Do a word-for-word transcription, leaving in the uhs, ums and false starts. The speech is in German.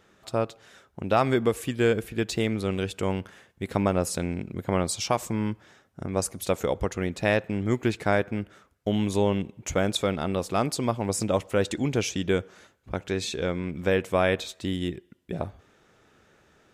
hat. Und da haben wir über viele, viele Themen so in Richtung, wie kann man das denn, wie kann man das schaffen? Was gibt's da für Opportunitäten, Möglichkeiten, um so einen Transfer in ein anderes Land zu machen? Und was sind auch vielleicht die Unterschiede praktisch ähm, weltweit, die, ja,